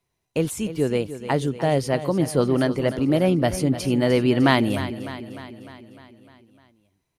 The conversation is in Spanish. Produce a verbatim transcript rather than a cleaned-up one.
El sitio de Ayutthaya comenzó durante la primera invasión china de Birmania.